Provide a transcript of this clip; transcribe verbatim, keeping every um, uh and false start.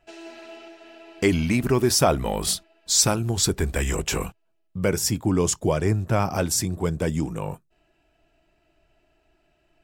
El libro de Salmos, Salmo setenta y ocho, versículos cuarenta al cincuenta y uno.